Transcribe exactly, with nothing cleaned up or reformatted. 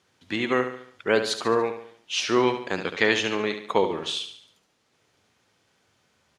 beaver, red squirrel, shrew, and occasionally cougars.